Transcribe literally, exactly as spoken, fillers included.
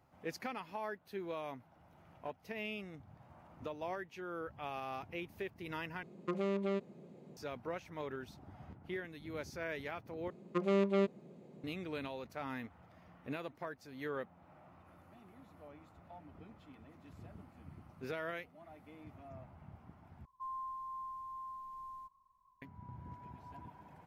It's kind of hard to uh, obtain the larger uh, eight fifty, nine hundred uh, brush motors here in the U S A. You have to order in England all the time, in other parts of Europe. Man, years ago I used to call Mabuchi and they'd just send them to me. Is that right? The one I gave... Uh